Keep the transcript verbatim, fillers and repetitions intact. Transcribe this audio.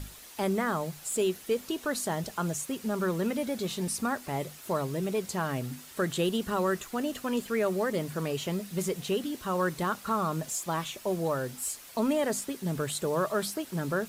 And now, save fifty percent on the Sleep Number Limited Edition Smart Bed for a limited time. For J D Power twenty twenty-three award information, visit j d power dot com slash awards. Only at a Sleep Number store or sleep number